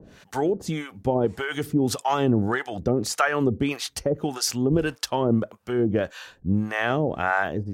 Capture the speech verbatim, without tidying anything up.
Brought to you by Burger Fuel's Iron Rebel. Don't stay on the bench. Tackle this limited time burger now. Uh,